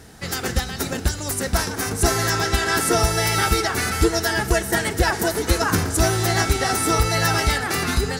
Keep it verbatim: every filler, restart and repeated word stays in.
La verdad, la libertad no se paga. Son de la mañana, son de la vida. Tú nos das la fuerza, energía positiva. Son de la vida, son de la mañana.